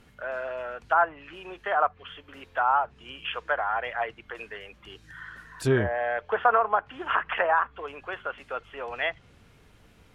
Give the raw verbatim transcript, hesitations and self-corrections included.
eh, dà il limite alla possibilità di scioperare ai dipendenti. Sì. Eh, questa normativa ha creato in questa situazione